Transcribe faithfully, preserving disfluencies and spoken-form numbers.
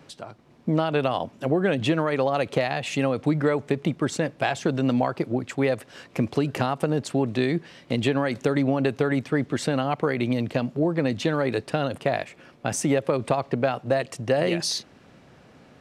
stock? Not at all. And we're going to generate a lot of cash. You know, if we grow fifty percent faster than the market, which we have complete confidence we'll do, and generate thirty-one to thirty-three percent operating income, we're going to generate a ton of cash. My C F O talked about that today. Yes.